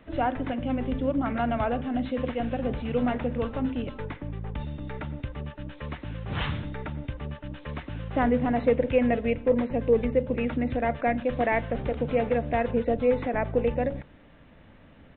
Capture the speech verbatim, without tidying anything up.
चार की संख्या में थे चोर। मामला नवादा थाना क्षेत्र के अंतर्गत जीरो माइल पेट्रोल पंप की है। चांदी थाना क्षेत्र के नरवीरपुर मुसहटोली से पुलिस ने शराब कांड के फरार तस्कर को किया गिरफ्तार। भेजा जेल। शराब को लेकर